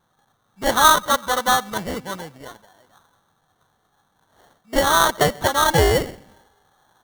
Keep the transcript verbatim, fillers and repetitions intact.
यहाँ कब बर्बाद नहीं होने दिया जाएगा। यहाँ के जमाने